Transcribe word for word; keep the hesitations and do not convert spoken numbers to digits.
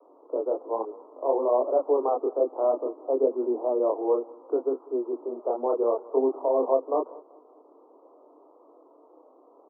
kezet van, ahol a református egyház az egyedüli hely, ahol közösségi szinten magyar szót hallhatnak.